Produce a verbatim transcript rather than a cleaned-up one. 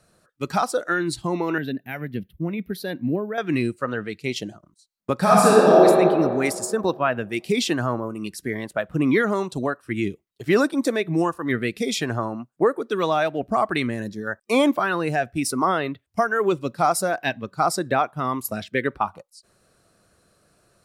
Vacasa earns homeowners an average of twenty percent more revenue from their vacation homes. Vacasa is always thinking of ways to simplify the vacation home owning experience by putting your home to work for you. If you're looking to make more from your vacation home, work with the reliable property manager, and finally have peace of mind, partner with Vacasa at vacasa dot com slash bigger pockets.